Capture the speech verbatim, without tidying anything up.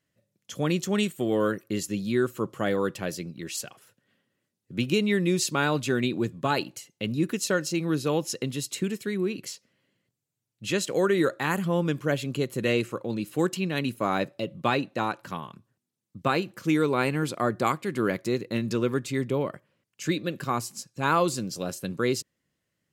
twenty twenty-four is the year for prioritizing yourself. Begin your new smile journey with Byte, and you could start seeing results in just two to three weeks. Just order your at-home impression kit today for only fourteen ninety-five at byte dot com. Byte clear aligners are doctor-directed and delivered to your door. Treatment costs thousands less than braces.